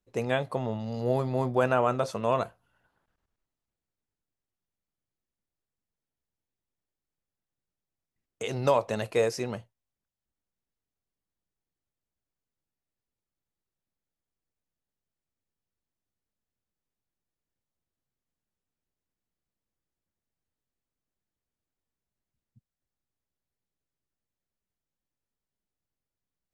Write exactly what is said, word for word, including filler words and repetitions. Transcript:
tengan como muy, muy buena banda sonora. Eh, no, tienes que decirme.